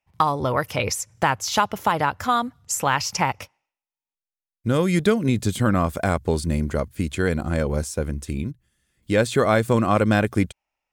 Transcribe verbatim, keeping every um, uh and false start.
all lowercase. That's shopify.com slash tech. No, you don't need to turn off Apple's name drop feature in i O S seventeen. Yes, your iPhone automatically...